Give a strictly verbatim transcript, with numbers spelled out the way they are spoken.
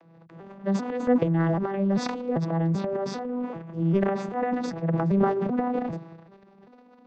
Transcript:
Les que de pena a la mar i les filles varen seure a salut i restarem esquerdes i madurades.